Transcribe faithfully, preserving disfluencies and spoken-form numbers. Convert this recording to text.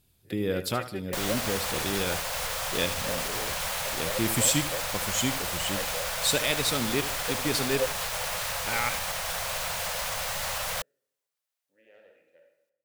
Det er tacklinger, det er indkast, og det er, ja, ja, det er fysik og fysik og fysik. Så er det sådan lidt, det bliver så lidt, ah,